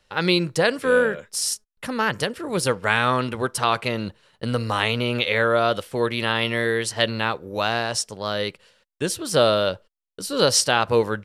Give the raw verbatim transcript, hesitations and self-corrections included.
I mean, Denver, yeah. come on, Denver was around. We're talking in the mining era, the 49ers heading out west. Like, this was a this was a stopover